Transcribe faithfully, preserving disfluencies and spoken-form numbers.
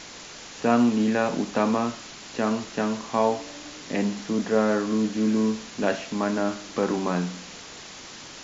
Sang Nila Utama, Chan Chang How and Sundarajulu Lakshmana Perumal.